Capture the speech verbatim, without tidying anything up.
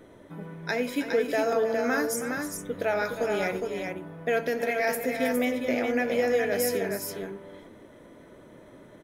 ha dificultado aún más, más tu trabajo, tu trabajo diario, diario, pero te entregaste fielmente a una vida de oración.